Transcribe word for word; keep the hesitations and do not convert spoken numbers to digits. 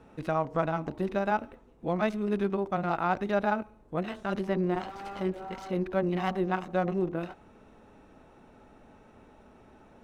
Kita pada ketika orang itu itu pada hati kita, orang tadi sana sen sen kan hati nak dah muda.